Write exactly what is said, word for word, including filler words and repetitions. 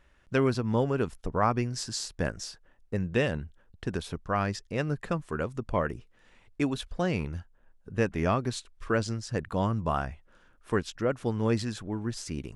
There was a moment of throbbing suspense, and then, to the surprise and the comfort of the party, it was plain that the august presence had gone by, for its dreadful noises were receding.